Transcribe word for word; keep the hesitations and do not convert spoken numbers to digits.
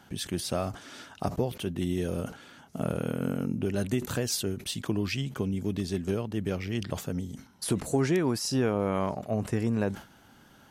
puisque ça apporte des euh, euh, de la détresse psychologique au niveau des éleveurs, des bergers et de leurs familles. Ce projet aussi euh, entérine la